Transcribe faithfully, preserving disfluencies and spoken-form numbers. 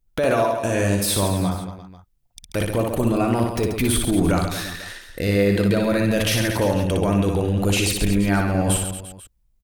Però eh, insomma, per qualcuno la notte è più scura e dobbiamo rendercene conto quando comunque ci esprimiamo